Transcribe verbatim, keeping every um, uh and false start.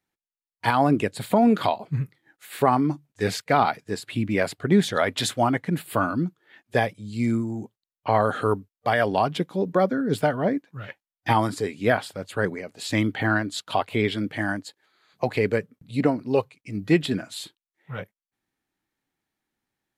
Alan gets a phone call mm-hmm. from this guy, this P B S producer. I just want to confirm that you are her biological brother. Is that right? Right. Alan said, yes, that's right. We have the same parents, Caucasian parents. Okay, but you don't look indigenous. Right.